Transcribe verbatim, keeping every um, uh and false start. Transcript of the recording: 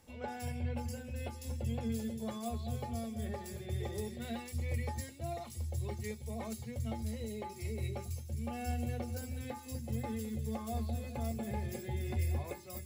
मैं निर्धन तुझ पास न मेरे, मैं निर्धन तुझ पास न मेरे, मैं निर्धन तुझ पास न मेरे।